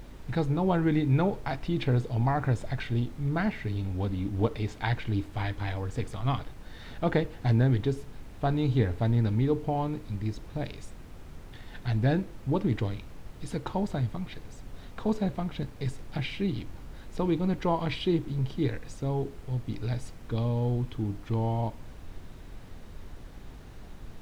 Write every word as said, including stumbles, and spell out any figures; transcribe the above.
because no one really, no teachers or markers actually measuring what you what is actually five pi over six or not. Okay, and then we just finding here, finding the middle point in this place, and then what we drawing is a cosine functions. Cosine function is a shape, so we're going to draw a shape in here. So we'll be let's go to draw